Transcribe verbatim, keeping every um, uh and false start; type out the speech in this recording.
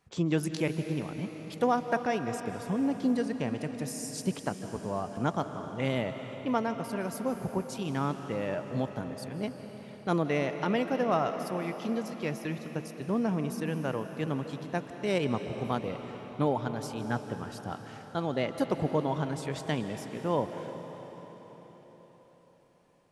近所付き合い的にはね。人はあったかいんですけど、そんな近所付き合いめちゃくちゃしてきたってことはなかったので、今なんかそれがすごい心地いいなって思ったんですよね。なので、アメリカではそういう近所付き合いする人たちってどんな風にするんだろうっていうのも聞きたくて、今ここまでのお話になってました。なので、ちょっとここのお話をしたいんですけど、